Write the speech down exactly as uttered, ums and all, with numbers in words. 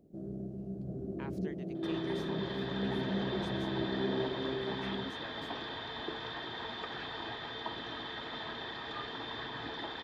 After the dictators fought,